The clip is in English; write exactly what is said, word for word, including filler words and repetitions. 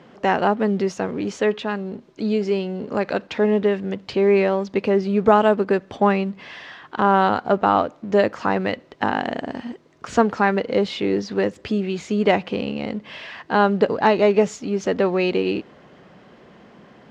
that up and do some research on using like alternative materials, because you brought up a good point uh, about the climate, uh, some climate issues with P V C decking, and um, the, I, I guess you said the way they